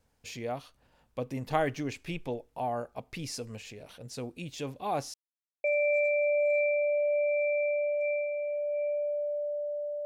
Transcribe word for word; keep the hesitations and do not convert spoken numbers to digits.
Mashiach, but the entire Jewish people are a piece of Mashiach. And so each of us